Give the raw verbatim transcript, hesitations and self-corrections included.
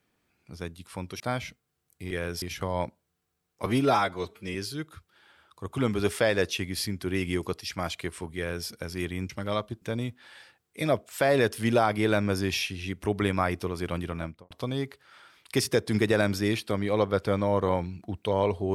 az egyik fontos tás, és ha a világot nézzük, akkor a különböző fejlettségi szintű régiókat is másképp fogja ez, ez érint megalapítani. Én a fejlett világ élelmezési problémáitól azért annyira nem tartanék. Készítettünk egy elemzést, ami alapvetően arra utal, hogy